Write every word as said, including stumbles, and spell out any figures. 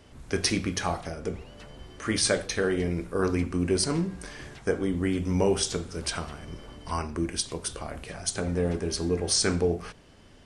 the Tipitaka, the pre-sectarian early Buddhism that we read most of the time on Buddhist Books Podcast. And there, there's a little symbol